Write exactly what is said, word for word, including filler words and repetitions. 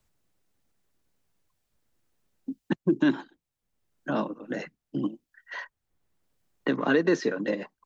なるほどね。うん。でもあれですよね。